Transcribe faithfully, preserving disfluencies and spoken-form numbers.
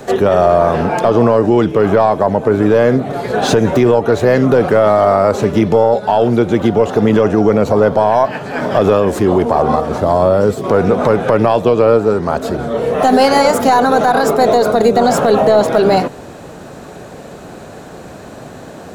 Que és un orgull per jo com a president sentir el que sent de que l'equip o un dels equips que millor juguen a la D P O és el Fiu i Palma. Això és, per, per, per nosaltres és el màxim. També deies que hi ha novetat respecte al partit en el Palmer.